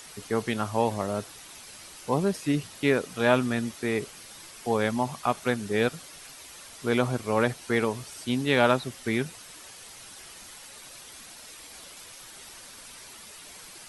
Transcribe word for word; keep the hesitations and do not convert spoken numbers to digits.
¿Qué opinas vos, verdad? ¿Vos decís que realmente podemos aprender de los errores pero sin llegar a sufrir?